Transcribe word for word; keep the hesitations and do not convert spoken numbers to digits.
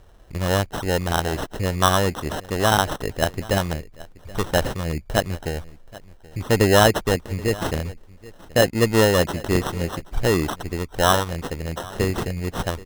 molecular matters to a knowledge of scholastic, academic, professionally technical, and for the widespread conviction that liberal education is opposed to the requirements of an education which has